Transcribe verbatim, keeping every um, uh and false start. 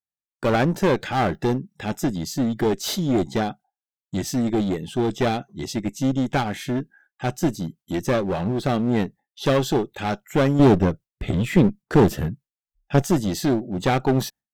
格兰特·卡尔登他自己是一个企业家，也是一个演说家，也是一个激励大师，他自己也在网络上面销售他专业的培训课程，他自己是五家公司